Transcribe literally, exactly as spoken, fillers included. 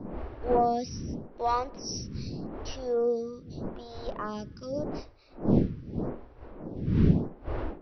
was wants to be a good